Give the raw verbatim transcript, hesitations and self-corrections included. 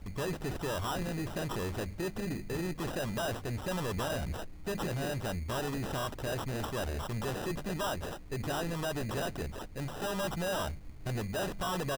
Place to store high-end essentials at fifty to eighty percent less than similar brands. Get your hands on buttery soft cashmere sweaters from just sixty bucks, Italian leather jackets, and so much more. And the best part about